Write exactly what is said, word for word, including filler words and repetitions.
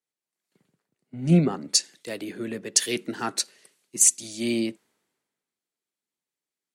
Niemand, der die Höhle betreten hat, ist je